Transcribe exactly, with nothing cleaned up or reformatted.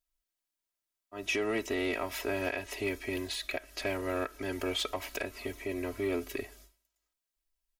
Majority of the Ethiopians they were members of the Ethiopian nobility.